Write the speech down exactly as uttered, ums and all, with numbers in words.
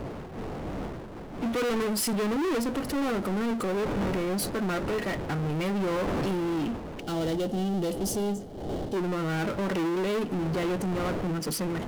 Y por lo menos, si yo no me hubiese puesto la vacuna del COVID, me hubiera ido súper mal porque a mí me dio y ahora yo tengo un déficit pulmonar horrible y ya yo tenía vacunas hace un mes.